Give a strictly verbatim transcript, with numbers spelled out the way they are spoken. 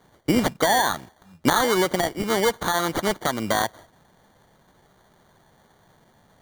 He's gone. Now you're looking at, even with Tyron Smith coming back,